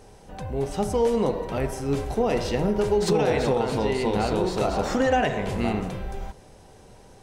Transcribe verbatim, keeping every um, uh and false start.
もう誘うのあいつ怖いしやめとこうぐらいの感じになるから触れられへんよな。